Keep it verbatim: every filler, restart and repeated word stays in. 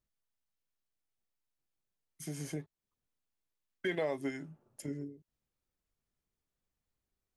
Sí, sí, sí. Sí, no, sí, sí, sí.